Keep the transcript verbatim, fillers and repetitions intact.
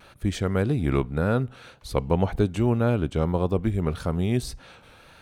في شمالي لبنان صب محتجون لجام غضبهم الخميس